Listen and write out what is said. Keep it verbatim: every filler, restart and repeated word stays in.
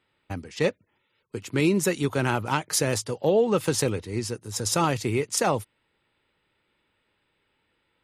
membership, which means that you can have access to all the facilities that the Society itself